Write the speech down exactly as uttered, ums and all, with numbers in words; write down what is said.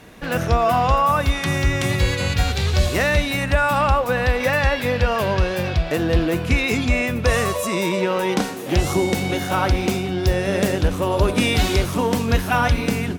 Yechu Mechail, Lechoyil, Yechu Mechail.